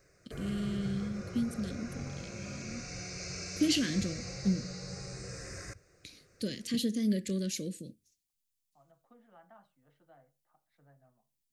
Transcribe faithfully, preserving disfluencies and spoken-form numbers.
呃 Queensland 昆士兰州，嗯，对，它是在那个州的首府。啊，那昆士兰大学是在它是在那儿吗？